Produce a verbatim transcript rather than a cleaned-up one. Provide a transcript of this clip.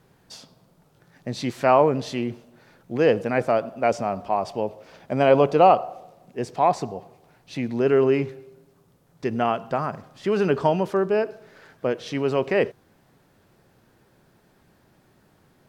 And she fell and she lived. And I thought, that's not impossible. And then I looked it up. It's possible. She literally did not die. She was in a coma for a bit, but she was okay.